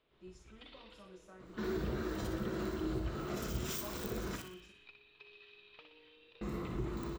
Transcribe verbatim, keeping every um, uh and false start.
These three bolts on the side of the